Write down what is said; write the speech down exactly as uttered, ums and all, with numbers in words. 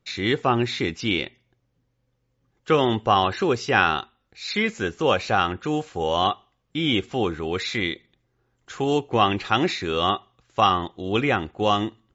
十方世界。众宝树下，狮子座上诸佛亦复如是，出广长舌，放无量光，